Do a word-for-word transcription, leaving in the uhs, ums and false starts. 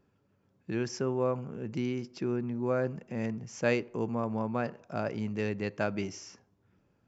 Russel Wong Lee Choon Guan and Syed Omar Mohamed are in the database